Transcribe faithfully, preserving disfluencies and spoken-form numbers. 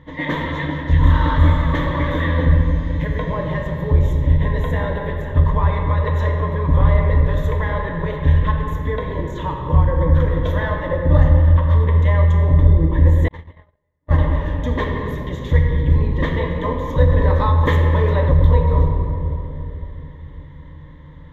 Everyone has a voice, and the sound of it's acquired by the type of environment they're surrounded with. I've experienced hot water and could have drowned in it, but I cooled it down to a pool and sat down. Doing music is tricky, you need to think, don't slip in the opposite way like a plinko.